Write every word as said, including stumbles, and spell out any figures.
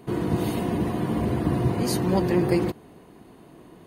И смотрим, какие.